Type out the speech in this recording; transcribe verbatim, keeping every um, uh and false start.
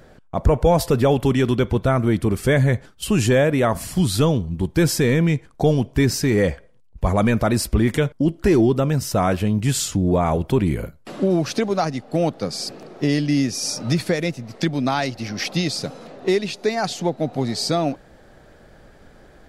A proposta de autoria do deputado Heitor Ferrer sugere a fusão do T C M com o T C E. O parlamentar explica o teor da mensagem de sua autoria. Os tribunais de contas, eles, diferente de tribunais de justiça, eles têm a sua composição